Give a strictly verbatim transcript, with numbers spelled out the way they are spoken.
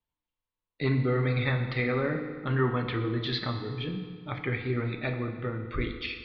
In Birmingham, Taylor underwent a religious conversion after hearing Edward Byrne preach.